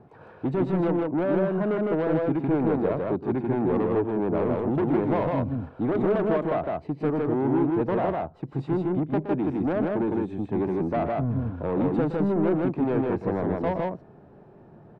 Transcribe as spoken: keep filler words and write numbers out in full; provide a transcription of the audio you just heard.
이천십육 년 한 해 동안 드루킹 여자, 또 드루킹 여러 중에 나온 정보 중에서 이건 정말 좋았다, 실제로 도움이 되더라 싶으신 비법들이 있으면 보내주시면 되겠습니다. 어, 이천십육 년 드루킹을 결성하면서